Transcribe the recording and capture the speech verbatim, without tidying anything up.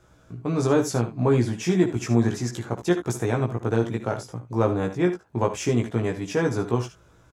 Он называется «Мы изучили, почему из российских аптек постоянно пропадают лекарства». Главный ответ – вообще никто не отвечает за то, что